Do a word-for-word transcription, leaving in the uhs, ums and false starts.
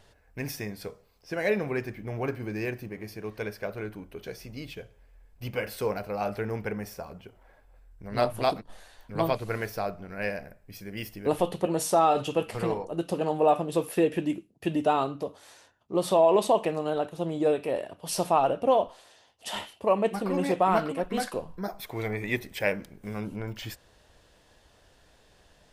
Nel senso, se magari non volete più, non vuole più vederti perché si è rotta le scatole e tutto, cioè si dice di persona tra l'altro e non per messaggio. Non No, ha, ha l'ha- fatto... non l'ha ma- fatto per messaggio, non è... Vi siete visti, L'ha vero? fatto per messaggio perché non- Però... ha detto che non voleva farmi soffrire più di, più di tanto. Lo so, lo so che non è la cosa migliore che possa fare, però, cioè, provo a Ma mettermi nei suoi come... Ma panni, come... Ma, capisco? ma... Scusami, io ti... Cioè, non, non ci